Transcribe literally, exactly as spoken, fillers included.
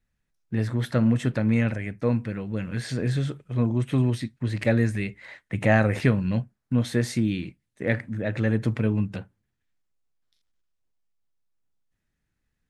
Les gusta mucho también el reggaetón, pero bueno, esos, esos son gustos musi- musicales de, de cada región, ¿no? No sé si te ac- aclaré tu pregunta.